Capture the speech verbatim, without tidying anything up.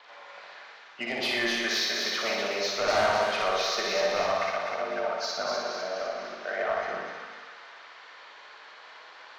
You can choose between these, but I also chose City and Rock. I don't really know what snow is. I don't very often.